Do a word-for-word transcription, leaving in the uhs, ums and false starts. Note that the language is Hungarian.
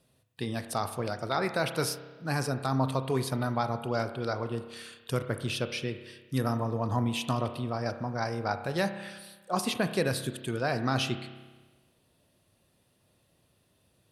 tények cáfolják az állítást. Ez nehezen támadható, hiszen nem várható el tőle, hogy egy törpe kisebbség nyilvánvalóan hamis narratíváját magáévá tegye. Azt is megkérdeztük tőle, egy másik